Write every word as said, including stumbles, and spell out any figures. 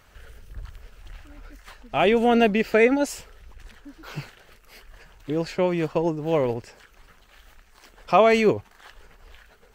Are you wanna be famous? We'll show you whole world. How are you?